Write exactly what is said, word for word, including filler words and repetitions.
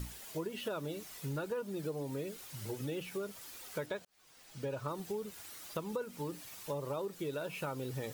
ओडिशा में नगर निगमों में भुवनेश्वर, कटक, बेरहामपुर, संबलपुर और राउरकेला शामिल हैं।